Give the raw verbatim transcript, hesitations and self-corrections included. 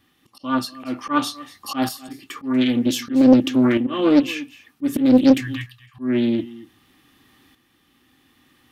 class, uh, cross-classificatory and discriminatory knowledge within an interdictory